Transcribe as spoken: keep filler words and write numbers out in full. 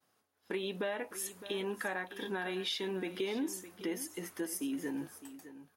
Freeberg's in-character narration begins: "This is the season."